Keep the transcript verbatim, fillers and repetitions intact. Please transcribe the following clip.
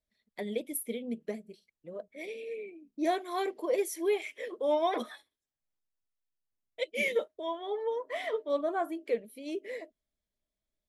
أنا لقيت السرير متبهدل، اللي هو يا نهاركم أسوح وماما وماما والله العظيم كان في